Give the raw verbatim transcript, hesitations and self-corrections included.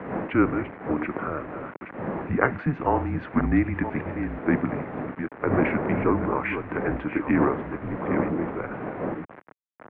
German or Japan. The Axis armies were nearly defeated, they believed, and there should be no rush to enter the era of nuclear warfare.